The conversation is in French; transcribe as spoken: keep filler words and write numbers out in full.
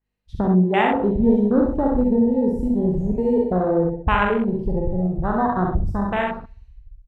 familiale. Et puis, il y a une autre catégorie aussi dont je voulais euh, parler, mais qui représente vraiment un pourcentage